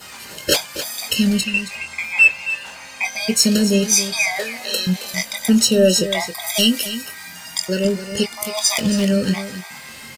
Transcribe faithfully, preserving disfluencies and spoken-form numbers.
Cameras. It's another day. Frontier is a pink, little pig in the middle, and